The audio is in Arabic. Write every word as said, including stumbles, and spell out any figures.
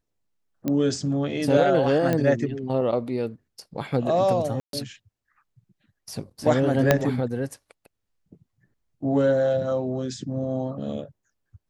واسمه ايه سمير ده، واحمد غانم يا راتب. نهار ابيض. واحمد، انت اه يا باشا. بتهزر. سم- سمير واحمد غانم راتب. واحمد راتب و... واسمه